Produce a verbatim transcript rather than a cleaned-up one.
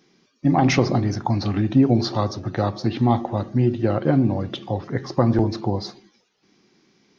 Im Anschluss an diese Konsolidierungsphase begab sich Marquardt Media erneut auf Expansionskurs.